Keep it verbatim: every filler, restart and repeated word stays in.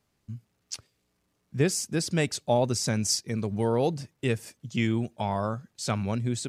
This this makes all the sense in the world if you are someone who